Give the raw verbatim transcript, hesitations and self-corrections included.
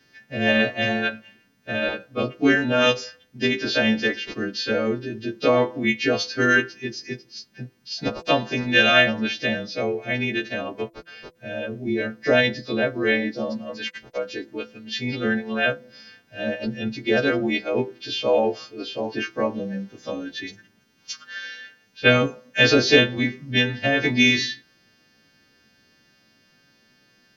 uh, uh, uh, but we're not data science experts. So the, the talk we just heard, it's it's it's not something that I understand. So I needed help. Uh, we are trying to collaborate on, on this project with the machine learning lab, uh, and, and together we hope to solve uh, solve this problem in pathology. So as I said, we've been having these